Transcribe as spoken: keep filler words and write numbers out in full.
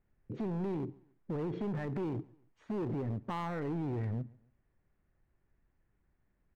净利为新台币四点八二亿元。